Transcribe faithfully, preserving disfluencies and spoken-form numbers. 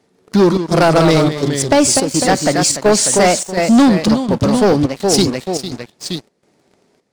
più raramente. Spesso si tratta di scosse non troppo profonde. Sì, sì, sì.